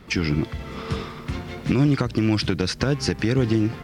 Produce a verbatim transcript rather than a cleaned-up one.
жемчужину. Но никак не может ее достать за первый день.